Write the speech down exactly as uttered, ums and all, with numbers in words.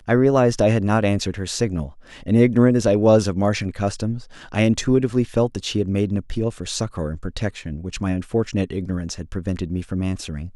I realized I had not answered her signal, and ignorant as I was of Martian customs, I intuitively felt that she had made an appeal for succor and protection which my unfortunate ignorance had prevented me from answering.